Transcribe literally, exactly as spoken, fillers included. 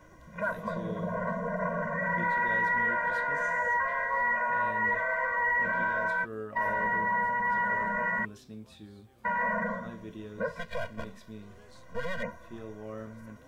I'd like to greet you guys Merry Christmas, and thank you guys for all the support and listening to my videos. It makes me feel warm and